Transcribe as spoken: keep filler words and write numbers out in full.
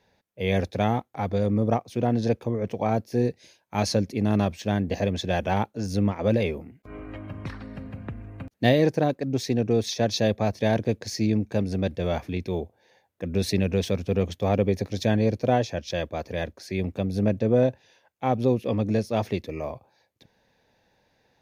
ኤርትራ ኣብ ምብራቕ ሱዳን ዝርከቡ ዕጡቋት ኣሰልጢና ናብ ሱዳን ድሕሪ ምስዳዳ ዝማዕበለ እዩ ናይ ኤርትራ ቅዱስ ሲኖዶስ ሻድሻይ ፓትርያርክ ክስዩም ከም ዝመደበ ኣፍሊጡ ቅዱስ ሲኖዶስ ኦርቶዶክስ ተዋህዶ ቤተክርስትያን ኤርትራ ሻድሻይ ፓትርያርክ ክስዩም ከም ዝመደበ ኣብ ዘውፅኦ መግለፂ ኣፍሊጡ ኣሎ